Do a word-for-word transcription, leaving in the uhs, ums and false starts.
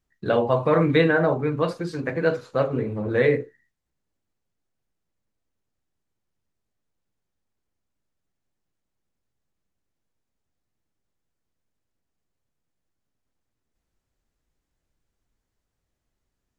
لو هقارن بين انا وبين فاسكيز انت كده تختارني ولا ايه؟